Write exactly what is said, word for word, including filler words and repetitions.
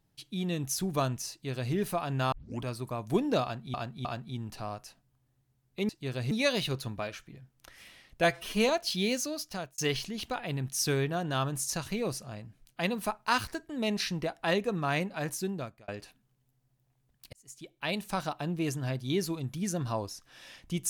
ihnen zuwand, ihre Hilfe annahm oder sogar Wunder an, an, an ihnen tat. In ihre Jericho zum Beispiel. Da kehrt Jesus tatsächlich bei einem Zöllner namens Zachäus ein, einem verachteten Menschen, der allgemein als Sünder galt. Es ist die einfache Anwesenheit Jesu in diesem Haus, die